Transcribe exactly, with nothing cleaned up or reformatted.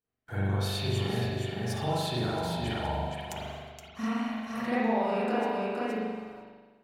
시 중에 서시야. 아, 그래 뭐 여기까지 여기까지